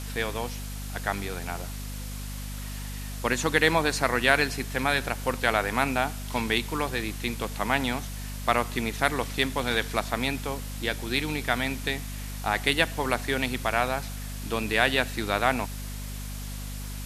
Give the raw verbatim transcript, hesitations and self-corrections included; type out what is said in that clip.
C O dos a cambio de nada. Por eso queremos desarrollar el sistema de transporte a la demanda con vehículos de distintos tamaños para optimizar los tiempos de desplazamiento y acudir únicamente a aquellas poblaciones y paradas donde haya ciudadanos